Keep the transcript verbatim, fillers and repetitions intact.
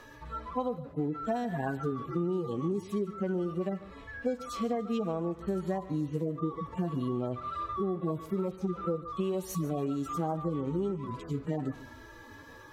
Cavalcata venire, musica negra, večera dionica za izradu Karine. U gostima tim portio svoji sadane minut čitali.